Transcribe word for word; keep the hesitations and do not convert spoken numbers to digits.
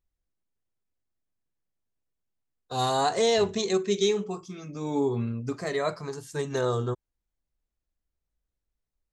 Ah, é, eu, pe- eu peguei um pouquinho do, do carioca, mas eu falei, não, não.